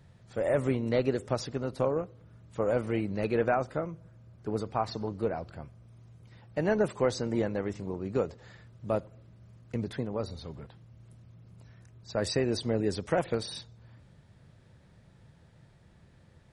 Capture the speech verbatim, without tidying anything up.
For every negative pasuk in the Torah, for every negative outcome, there was a possible good outcome. And then, of course, in the end, everything will be good. But in between, it wasn't so good. So I say this merely as a preface.